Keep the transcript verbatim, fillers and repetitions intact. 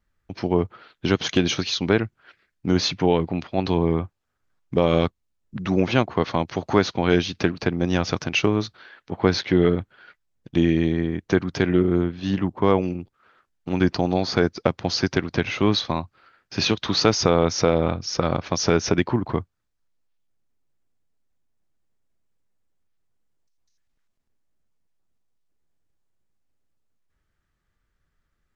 pour euh, déjà parce qu'il y a des choses qui sont belles, mais aussi pour euh, comprendre euh, bah d'où on vient quoi. Enfin, pourquoi est-ce qu'on réagit de telle ou telle manière à certaines choses? Pourquoi est-ce que euh, les telle ou telle euh, ville ou quoi ont ont des tendances à être à penser telle ou telle chose? Enfin, c'est sûr que tout ça, ça ça ça enfin ça ça découle quoi.